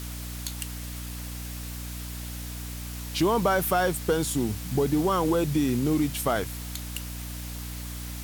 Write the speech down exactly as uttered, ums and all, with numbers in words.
She wan buy five pencil but the one wey dey no reach five.